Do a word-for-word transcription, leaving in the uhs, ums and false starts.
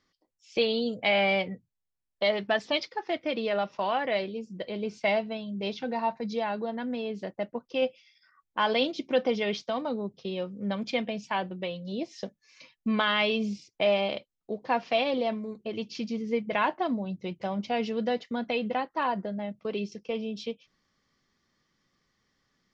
Sim, é, é bastante cafeteria lá fora, eles, eles servem, deixam a garrafa de água na mesa, até porque, além de proteger o estômago, que eu não tinha pensado bem nisso, mas é, o café, ele, é, mu- ele te desidrata muito, então te ajuda a te manter hidratada, né? Por isso que a gente